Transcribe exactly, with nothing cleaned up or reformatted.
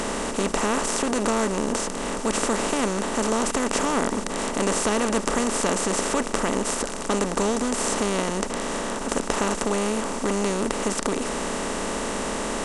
He passed through the gardens, which for him had lost their charm, and the sight of the princess's footprints on the golden sand of the pathway renewed his grief.